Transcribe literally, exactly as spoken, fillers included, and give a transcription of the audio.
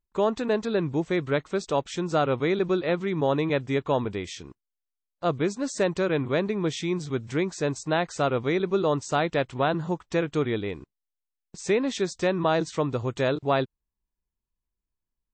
Continental and buffet breakfast options are available every morning at the accommodation. A business center and vending machines with drinks and snacks are available on site at Van Hook Territorial Inn. Sainish is ten miles from the hotel, while